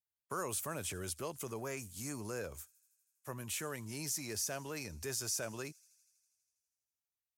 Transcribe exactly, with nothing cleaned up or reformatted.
Burrow's furniture is built for the way you live. From ensuring easy assembly and disassembly